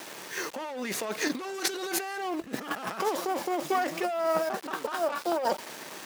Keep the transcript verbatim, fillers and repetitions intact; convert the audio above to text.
Holy fuck. No, it's another Venom! Oh my god! Oh.